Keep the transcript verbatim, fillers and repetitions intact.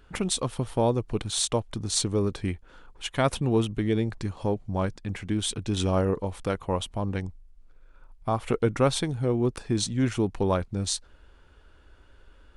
The entrance of her father put a stop to the civility, which Catherine was beginning to hope might introduce a desire of their corresponding. After addressing her with his usual politeness,